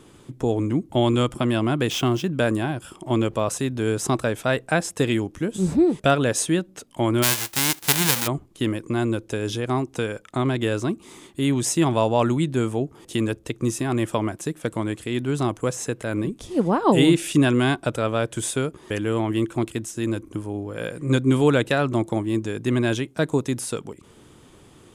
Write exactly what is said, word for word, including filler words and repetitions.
Pour nous, on a premièrement ben, changé de bannière. On a passé de Centre Hi-Fi à Stéréo Plus. Mm-hmm. Par la suite, on a ajouté Louis Leblond, qui est maintenant notre gérante en magasin. Et aussi, on va avoir Louis Deveau, qui est notre technicien en informatique. Fait qu'on a créé deux emplois cette année. OK, wow! Et finalement, à travers tout ça, ben là, on vient de concrétiser notre nouveau, euh, notre nouveau local. Donc, on vient de déménager à côté du Subway.